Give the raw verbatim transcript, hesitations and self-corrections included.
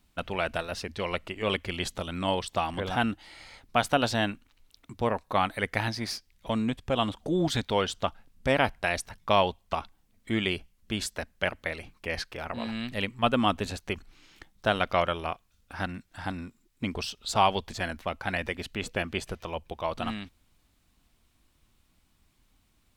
tulee tällä sitten jollekin, jollekin listalle noustaan, mutta hän pääsi tällaiseen porukkaan, eli hän siis on nyt pelannut kuusitoista perättäistä kautta yli piste per peli keskiarvolla. Mm. Eli matemaattisesti tällä kaudella hän, hän niin kuin saavutti sen, että vaikka hän ei tekisi pisteen pistettä loppukautena, mm.